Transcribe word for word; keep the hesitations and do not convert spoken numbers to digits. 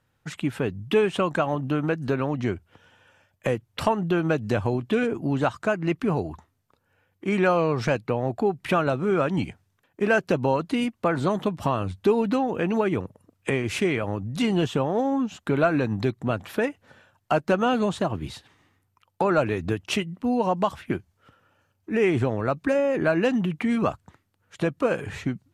qui fait deux cent quarante-deux mètres de longueur et trente-deux mètres de hauteur aux arcades les plus hautes. Il en jette encore bien la vue à Nier. Il a été bâti par les entreprises Dodon et Noyon, et c'est en dix-neuf cent onze que la laine de Kmat fait a été mise en service. On l'allait de Chitbourg à Barfieux. Les gens l'appelaient la laine du Tuvac. C'était pas, je suis